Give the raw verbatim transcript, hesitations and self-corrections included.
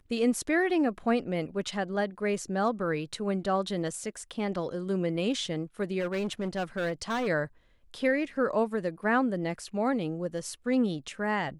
The inspiriting appointment, which had led Grace Melbury to indulge in a six-candle illumination for the arrangement of her attire, carried her over the ground the next morning with a springy tread.